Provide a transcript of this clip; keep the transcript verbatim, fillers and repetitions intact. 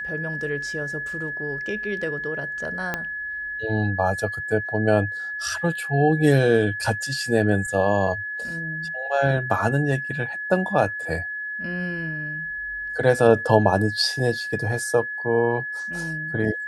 별명들을 지어서 부르고 낄낄대고 놀았잖아. 음, 맞아. 그때 보면 하루 종일 같이 지내면서 음, 정말 많은 얘기를 했던 것 같아. 음, 그래서 더 많이 친해지기도 했었고, 음. 그리고